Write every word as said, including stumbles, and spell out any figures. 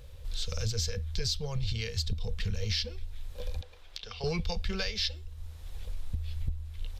So as I said, this one here is the population, the whole population.